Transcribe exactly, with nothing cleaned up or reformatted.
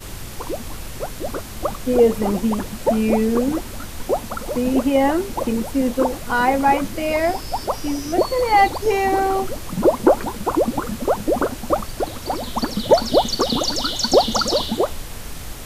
He is indeed huge. See him? Can you see his little eye right there? He's looking at you.